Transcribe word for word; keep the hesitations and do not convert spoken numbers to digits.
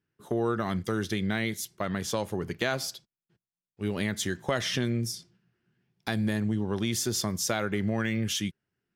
record on Thursday nights by myself or with a guest. We will answer your questions. And then we will release this on Saturday morning so you